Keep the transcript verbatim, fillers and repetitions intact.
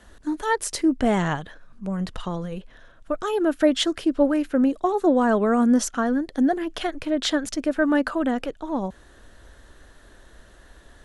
"Now that's too bad," mourned Polly, "for I am afraid she'll keep away from me all the while we're on this island, and then I can't get a chance to give her my kodak at all."